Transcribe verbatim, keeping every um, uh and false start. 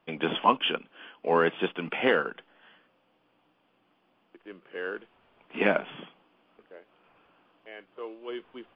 dysfunction, or it's just impaired. It's impaired? Yes. Okay. And so if we